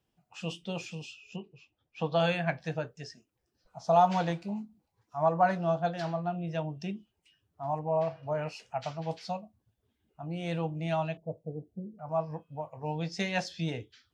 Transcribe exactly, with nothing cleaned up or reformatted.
সুস্থ সোজা হয়ে হাঁটতে পারতেছি। আসসালামু আলাইকুম। আমার বাড়ি নোয়াখালী, আমার নাম নিজামুদ্দিন, আমার বয়স আটান্ন বছর। আমি এই রোগ নিয়ে অনেক কষ্ট করছি। আমার রোগ হয়েছে এসপিএ।